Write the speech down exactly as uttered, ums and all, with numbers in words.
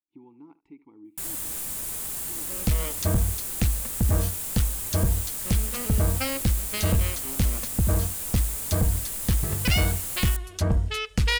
He will not take my refusal.